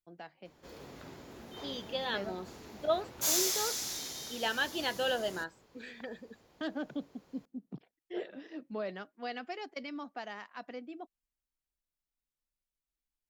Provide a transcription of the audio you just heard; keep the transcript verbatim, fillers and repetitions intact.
puntaje. Y quedamos dos puntos y la máquina a todos los demás. Bueno, bueno, pero tenemos para, aprendimos